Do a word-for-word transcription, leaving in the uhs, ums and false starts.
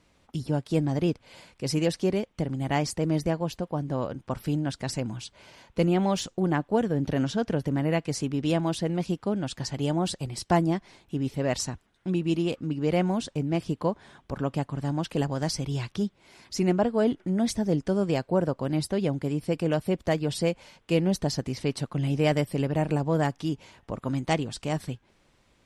Y yo aquí en Madrid, que si Dios quiere terminará este mes de agosto cuando por fin nos casemos. Teníamos un acuerdo entre nosotros, de manera que si vivíamos en México nos casaríamos en España y viceversa. Vivirí, viviremos en México, por lo que acordamos que la boda sería aquí. Sin embargo, él no está del todo de acuerdo con esto y aunque dice que lo acepta, yo sé que no está satisfecho con la idea de celebrar la boda aquí por comentarios que hace.